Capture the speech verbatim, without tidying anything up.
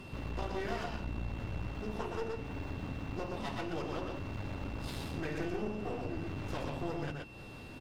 ตอนนี้ทุกคนก็ลงมาหากันหมดแล้วในจะลูกผมสองคนนะ